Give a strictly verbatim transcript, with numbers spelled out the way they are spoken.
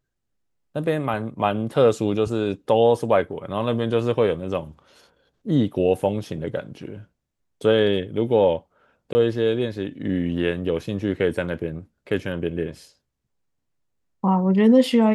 那边蛮蛮特殊，就是都是外国人，然后那边就是会有那种异国风情的感觉，所以如果对一些练习语言有兴趣，可以在那边可以去那边练习。哇，我觉得需要